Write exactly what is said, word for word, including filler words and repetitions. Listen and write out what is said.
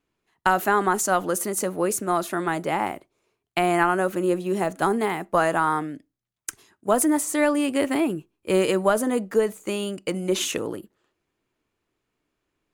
I found myself listening to voicemails from my dad. And I don't know if any of you have done that, but um, wasn't necessarily a good thing. It, it wasn't a good thing initially.